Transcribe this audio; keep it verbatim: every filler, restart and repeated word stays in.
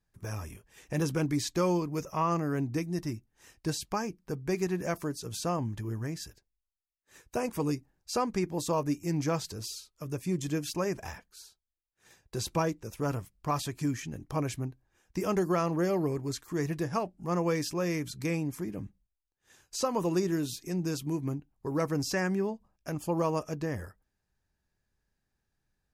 value and has been bestowed with honor and dignity, despite the bigoted efforts of some to erase it. Thankfully, some people saw the injustice of the Fugitive Slave Acts. Despite the threat of prosecution and punishment, the Underground Railroad was created to help runaway slaves gain freedom. Some of the leaders in this movement were Reverend Samuel and Florella Adair.